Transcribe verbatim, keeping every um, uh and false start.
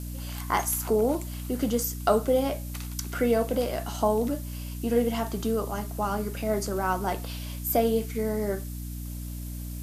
At school, you could just open it, pre-open it at home. You don't even have to do it like while your parents are around. Like, say if you're